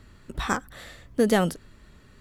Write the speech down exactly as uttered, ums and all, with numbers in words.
怕。那这样子